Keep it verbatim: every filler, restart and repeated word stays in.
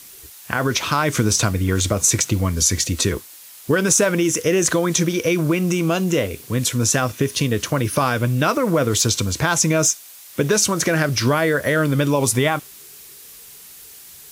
Average high for this time of the year is about sixty-one to sixty-two. We're in the seventies. It is going to be a windy Monday. Winds from the south fifteen to twenty-five. Another weather system is passing us, but this one's going to have drier air in the mid-levels of the atmosphere.